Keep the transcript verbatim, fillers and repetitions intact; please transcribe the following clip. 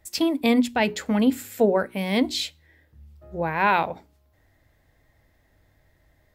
sixteen inch by twenty-four inch. Wow.